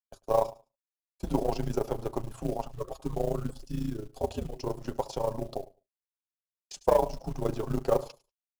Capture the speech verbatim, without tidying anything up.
tard. C'est de ranger mes affaires bien comme il faut, ranger mon appartement, le vider, euh, tranquillement, tu vois, je vais partir à longtemps. Je pars du coup, on va dire le quatre,